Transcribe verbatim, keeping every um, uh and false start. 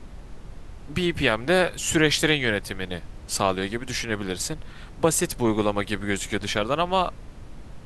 B P M'de süreçlerin yönetimini sağlıyor gibi düşünebilirsin. Basit bir uygulama gibi gözüküyor dışarıdan ama